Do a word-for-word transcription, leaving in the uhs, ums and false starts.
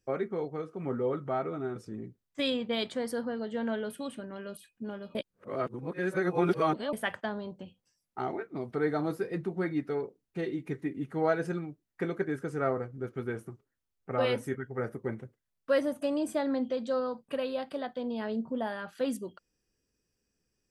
Ahorita juego juegos como LOL, Valorant, así. Sí, de hecho esos juegos yo no los uso, no los, no los Ah, ¿cómo que está que pones todo? juego exactamente. Ah, bueno, pero digamos en tu jueguito, ¿qué, y, qué te- y cuál es el, qué es lo que tienes que hacer ahora, después de esto? Para ver Pues, si recuperas tu cuenta. pues es que inicialmente yo creía que la tenía vinculada a Facebook.